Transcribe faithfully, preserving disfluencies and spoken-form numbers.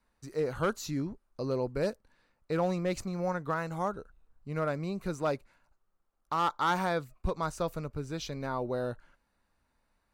it hurts you a little bit, it only makes me want to grind harder. You know what I mean? Because like I, I have put myself in a position now where